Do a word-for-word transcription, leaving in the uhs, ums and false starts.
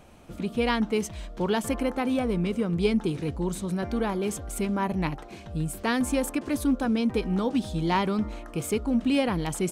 refrigerantes por la Secretaría de Medio Ambiente y Recursos Naturales, Semarnat, instancias que presuntamente no vigilaron que se cumplieran las